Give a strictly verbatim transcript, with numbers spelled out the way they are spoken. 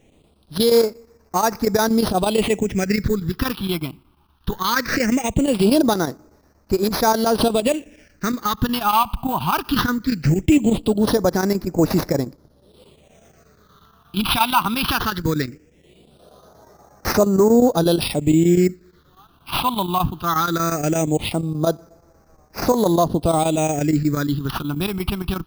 ये आज के बयान में इस हवाले से कुछ मदरी फूल जिक्र किए गए। तो आज से हम अपने ज़हन बनाएं कि इंशाअल्लाह अज़्ज़ा वजल हम अपने आप को हर किस्म की झूठी गुफ्तगू से बचाने की कोशिश करेंगे। इंशाअल्लाह हमेशा सच बोलेंगे। सल्लू अलल हबीब सल्लल्लाहु तआला अला मुहम्मद सल्लल्लाहु तआला अलैहि वसल्लम। मेरे मीठे मीठे और